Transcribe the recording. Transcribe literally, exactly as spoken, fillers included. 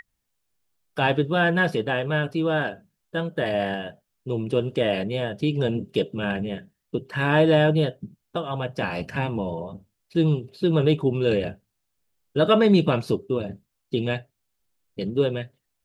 กลายเป็นว่าน่าเสียดายมากที่ว่าตั้งแต่หนุ่มจนแก่เนี่ยที่เงินเก็บมาเนี่ยสุดท้ายแล้วเนี่ยต้องเอามาจ่ายค่าหมอซึ่งซึ่งมันไม่คุ้มเลยอ่ะแล้วก็ไม่มีความสุขด้วยจริงไหมเห็นด้วยไหม